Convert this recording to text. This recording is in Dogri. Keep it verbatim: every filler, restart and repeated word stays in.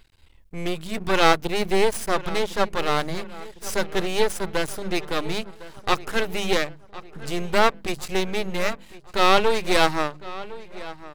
मिगी बरादरी दे सभनें शा पराने सक्रिय सदस्य हुंदी कमी अक्खरदी ऐ जिं'दा पिछले म्हीनै काल होई गेआ हा।